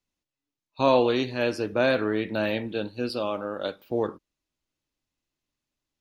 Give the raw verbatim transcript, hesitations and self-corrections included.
Hawley has a battery named in his honor at Fort.